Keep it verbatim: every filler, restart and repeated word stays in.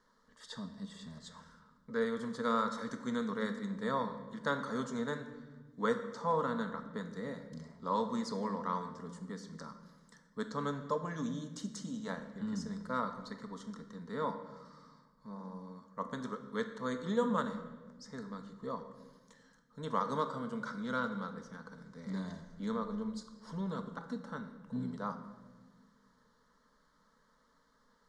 추천해 주셔야죠. 네, 요즘 제가 잘 듣고 있는 노래들인데요. 일단 가요 중에는 웨터라는 락밴드의 네. Love is all around를 준비했습니다. 웨터는 더블유 이 티 티 이 알 이렇게 음. 쓰니까 검색해 보시면 될 텐데요. 어, 락밴드 웨터의 일 년 만에 새 음악이고요. 흔히 락 음악 하면 좀 강렬한 음악을 생각하는데 네. 이 음악은 좀 훈훈하고 따뜻한 곡입니다. 음.